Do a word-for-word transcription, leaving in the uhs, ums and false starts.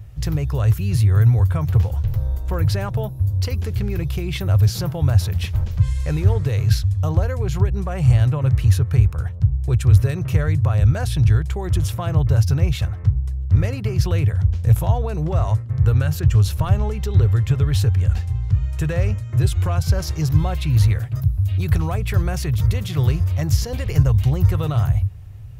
to make life easier and more comfortable. For example, take the communication of a simple message. In the old days, a letter was written by hand on a piece of paper, which was then carried by a messenger towards its final destination. Many days later, if all went well, the message was finally delivered to the recipient. Today, this process is much easier. You can write your message digitally and send it in the blink of an eye.